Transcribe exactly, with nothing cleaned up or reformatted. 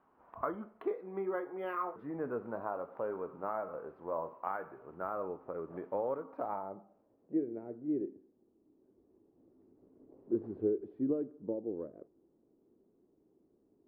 Are you kidding me right now? Gina doesn't know how to play with Nyla as well as I do. Nyla will play with me all the time. Get it now, get it. This is her. She likes bubble wrap.